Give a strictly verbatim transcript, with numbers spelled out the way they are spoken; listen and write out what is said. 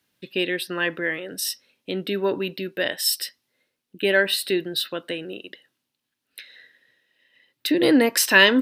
educators and librarians and do what we do best, get our students what they need. Tune in next time